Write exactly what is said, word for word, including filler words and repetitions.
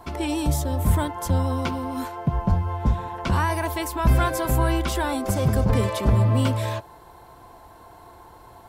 Piece of frontal. I gotta fix my frontal before you try and take a picture with me.